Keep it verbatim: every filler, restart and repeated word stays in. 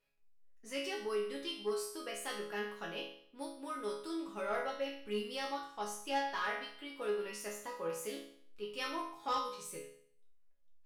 যেতিয়া বৈদ্যুতিক বস্তু বেচা দোকানখনে মোক মোৰ নতুন ঘৰৰ বাবে প্ৰিমিয়ামত সস্তীয়া তাঁৰ বিক্ৰী কৰিবলৈ চেষ্টা কৰিছিল তেতিয়া মোৰ খং উঠিছিল।